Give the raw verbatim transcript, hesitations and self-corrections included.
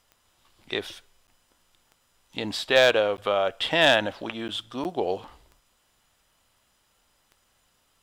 if instead of uh, ten, if we use Google,